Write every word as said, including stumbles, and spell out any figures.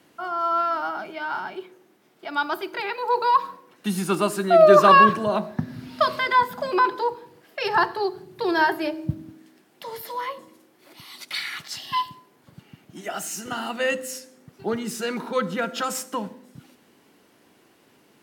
A jaj, ja mám asi trému, Hugo. Ty si sa zase niekde Uha. zabudla. To teda skúmam tu, fíha tu, tu nás je. Tu sú aj vtkáči. Jasná vec, oni sem chodia často.